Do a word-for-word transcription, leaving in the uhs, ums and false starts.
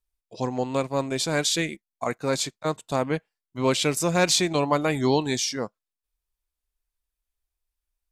hormonlar falan değişiyor. Her şey arkadaşlıktan tut abi. Bir başarısı her şey normalden yoğun yaşıyor.